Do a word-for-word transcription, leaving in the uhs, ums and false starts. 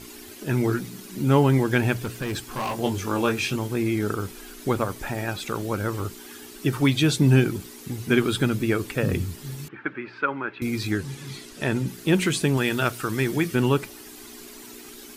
and we're knowing we're going to have to face problems relationally or with our past or whatever, if we just knew that it was going to be okay, it would be so much easier. And interestingly enough for me, we've been looking,